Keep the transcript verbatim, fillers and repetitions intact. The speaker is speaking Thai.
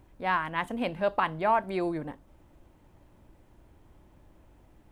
อย่านะฉันเห็นเธอปั่นยอดวิวอยู่นะ